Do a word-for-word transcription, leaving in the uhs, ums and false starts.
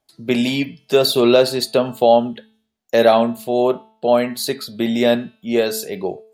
believed the solar system formed around four point six billion years ago.